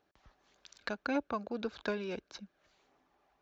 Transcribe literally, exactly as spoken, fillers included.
какая погода в тольятти